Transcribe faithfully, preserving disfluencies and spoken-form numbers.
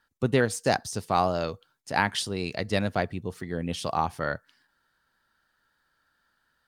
but there are steps to follow to actually identify people for your initial offer.